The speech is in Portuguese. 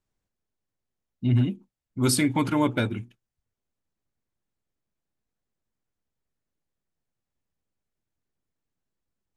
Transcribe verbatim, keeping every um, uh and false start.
Uhum. Você encontra uma pedra.